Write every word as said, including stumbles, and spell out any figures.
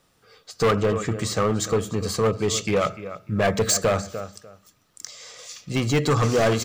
सतावन में सत्तावन में इसका उसने दसवां पेश किया मैट्रिक्स का। जी ये तो हमने आज